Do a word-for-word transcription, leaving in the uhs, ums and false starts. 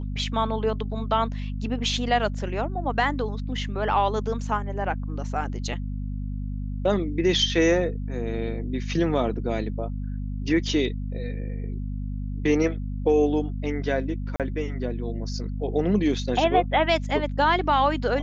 pişman oluyordu bundan gibi bir şeyler hatırlıyorum ama ben de unutmuşum. Böyle ağladığım sahneler aklımda sadece. Ben bir de şeye e, bir film vardı galiba. Diyor ki e, benim oğlum engelli, kalbi engelli olmasın. O, onu mu diyorsun acaba? Evet, evet, evet galiba oydu.